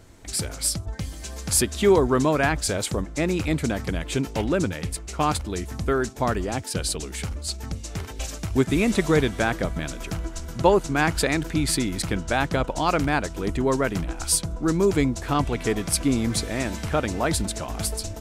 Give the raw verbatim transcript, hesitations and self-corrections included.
Access. Secure remote access from any internet connection eliminates costly third-party access solutions. With the integrated backup manager, both Macs and P Cs can back up automatically to a ReadyNAS, removing complicated schemes and cutting license costs.